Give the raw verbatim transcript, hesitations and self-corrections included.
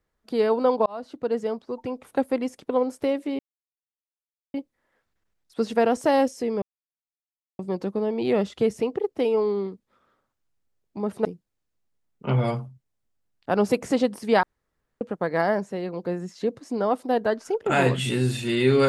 que eu não goste, por exemplo, tem que ficar feliz que pelo menos teve, as pessoas tiveram acesso e movimento da economia. Eu acho que sempre tem um, uma finalidade. Aham. A não ser que seja desviado para pagar, sei, alguma coisa desse tipo, senão a finalidade sempre é Ah, boa. desvio